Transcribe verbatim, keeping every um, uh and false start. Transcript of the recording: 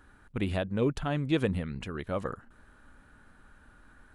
but he had no time given him to recover.